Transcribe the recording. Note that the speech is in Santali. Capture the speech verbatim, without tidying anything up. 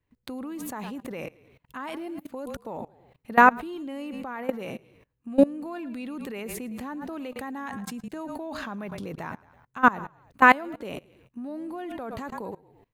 ᱛᱩᱨᱩᱭ ᱥᱟᱹᱦᱤᱛ ᱨᱮ ᱟᱡᱨᱮᱱ ᱯᱷᱟᱹᱫ ᱠᱚ ᱨᱟᱵᱷᱤ ᱱᱟᱹᱭ ᱯᱟᱲᱮ ᱨᱮ ᱢᱚᱝᱜᱳᱞ ᱵᱤᱨᱩᱫᱽ ᱨᱮ ᱥᱤᱫᱽᱫᱷᱟᱱᱛᱚ ᱞᱮᱠᱟᱱᱟᱜ ᱡᱤᱛᱟᱹᱣ ᱠᱚ ᱦᱟᱢᱮᱴ ᱞᱮᱫᱟ ᱟᱨ ᱛᱟᱭᱚᱢ ᱛᱮ ᱢᱚᱝᱜᱳᱞ ᱴᱚᱴᱷᱟᱠᱩ